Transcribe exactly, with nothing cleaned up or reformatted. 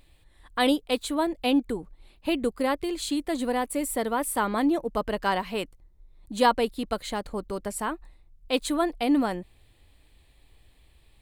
आणि H one N to हे डुकरातील शीतज्वराचे सर्वात सामान्य उपप्रकार आहेत, ज्यापैकी पक्ष्यात होतो तसा एच वन एन वन.